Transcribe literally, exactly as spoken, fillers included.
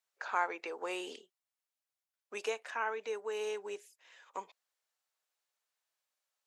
carried away. We get carried away with